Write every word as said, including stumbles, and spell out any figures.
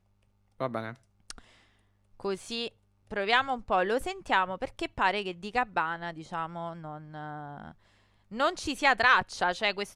Va bene. Così proviamo un po', lo sentiamo, perché pare che di Cabana, diciamo, non, non ci sia traccia. Cioè questo